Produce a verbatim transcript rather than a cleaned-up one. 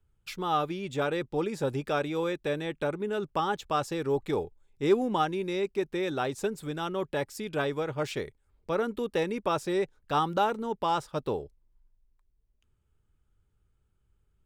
માં આવી જ્યારે પોલીસ અધિકારીઓએ તેને ટર્મિનલ પાંચ પાસે રોક્યો, એવું માનીને કે તે લાયસન્સ વિનાનો ટેક્સી ડ્રાઈવર હશે, પરંતુ તેની પાસે કામદારનો પાસ હતો.